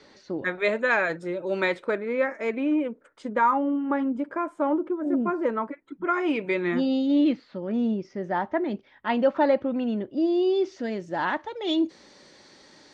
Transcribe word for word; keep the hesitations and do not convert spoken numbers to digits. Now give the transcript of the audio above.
É Sua. verdade. O médico, ele, ele te dá uma indicação do que você fazer, não que ele te proíbe, né? Isso, isso, exatamente. Ainda eu falei pro menino, isso, exatamente.